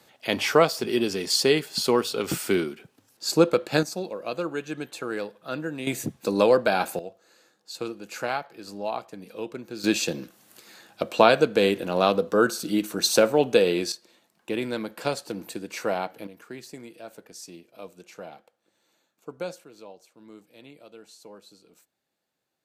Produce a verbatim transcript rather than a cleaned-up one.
and trust that it is a safe source of food. Slip a pencil or other rigid material underneath the lower baffle so that the trap is locked in the open position. Apply the bait and allow the birds to eat for several days, getting them accustomed to the trap and increasing the efficacy of the trap. For best results, remove any other sources of